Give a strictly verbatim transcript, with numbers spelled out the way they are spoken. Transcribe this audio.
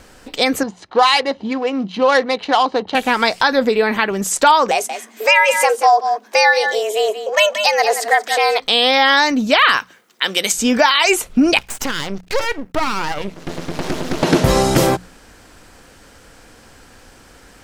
And subscribe if you enjoyed. Make sure to also check out my other video on how to install this. Very simple, very easy. Link in the description. And yeah, I'm gonna see you guys next time. Goodbye.